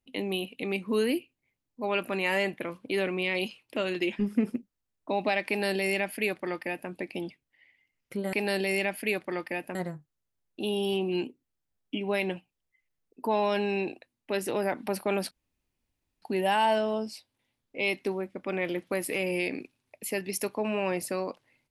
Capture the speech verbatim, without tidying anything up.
en mi, en mi hoodie, como lo ponía adentro y dormía ahí todo el día, como para que no le diera frío por lo que era tan pequeño, que no le diera frío por lo que era tan Claro. y, y bueno, con pues, o sea, pues con los cuidados, eh, tuve que ponerle pues, eh, si has visto como eso